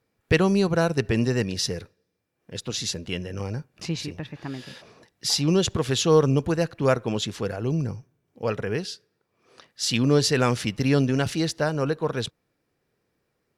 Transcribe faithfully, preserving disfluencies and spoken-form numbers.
Pero mi obrar depende de mi ser. Esto sí se entiende, ¿no, Ana? Sí, sí, sí, perfectamente. Si uno es profesor, no puede actuar como si fuera alumno, o al revés. Si uno es el anfitrión de una fiesta, no le corresponde